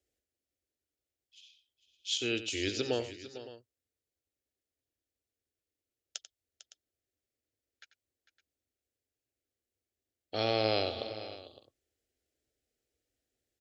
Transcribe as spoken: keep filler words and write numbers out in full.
是橘子吗？啊，